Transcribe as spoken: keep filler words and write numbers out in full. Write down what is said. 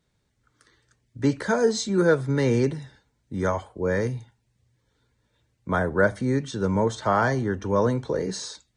Because you have made Yahweh, my refuge, the Most High, your dwelling place,